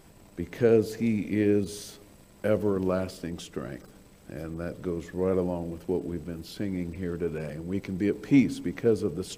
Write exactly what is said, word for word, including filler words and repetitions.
because he is everlasting strength. And that goes right along with what we've been singing here today. And we can be at peace because of the strength